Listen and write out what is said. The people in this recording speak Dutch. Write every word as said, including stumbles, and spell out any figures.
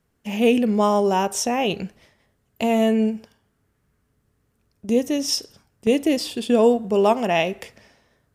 helemaal laat zijn. En dit is, dit is zo belangrijk.